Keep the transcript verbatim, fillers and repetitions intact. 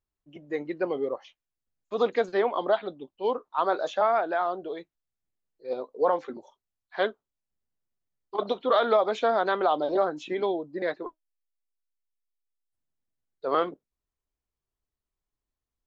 جدا جدا ما بيروحش. فضل كذا يوم، قام رايح للدكتور، عمل اشعه لقى عنده ايه؟ آه، ورم في المخ. حلو. فالدكتور قال له يا باشا هنعمل عمليه وهنشيله والدنيا هتبقى تمام.